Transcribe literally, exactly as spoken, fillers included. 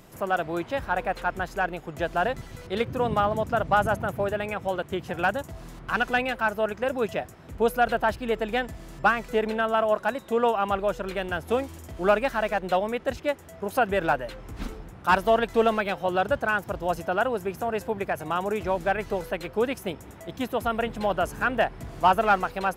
Masalalari bo'yicha harakat qatnashchilarining hujjatlari elektron ma'lumotlar bazasidan foydalangan holda tekshiriladi. Aniqlangan qarzdorliklar bo'yicha postlarda tashkil etilgan bank terminallari orqali to'lov amalga oshirilgandan so'ng ularga harakatni davom ettirishga ruxsat beriladi. Qarzdorlik to'lanmagan hollarda transport vositalari O'zbekiston Respublikasi Ma'muriy javobgarlik to'g'risidagi kodeksning ikki yuz to'qson birinchi moddasi hamda Vazirlar Mahkamasi